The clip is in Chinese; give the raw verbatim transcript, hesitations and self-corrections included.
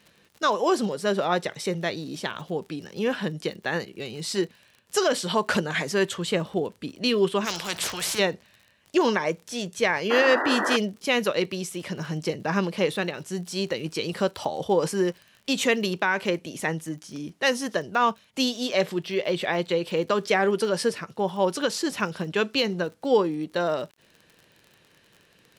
那我为什么这时候要讲现代意义下的货币呢？因为很简单的原因是，这个时候可能还是会出现货币，例如说他们会出现用来计价，因为毕竟现在走 A B C 可能很简单，他们可以算两只鸡等于减一颗头，或者是一圈篱笆可以抵三只鸡。但是等到 D E F G H I J K 都加入这个市场过后，这个市场可能就变得过于的